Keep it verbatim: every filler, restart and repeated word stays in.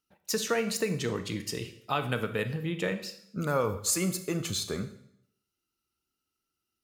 It's a strange thing, jury duty. I've never been. Have you, James? No. Seems interesting.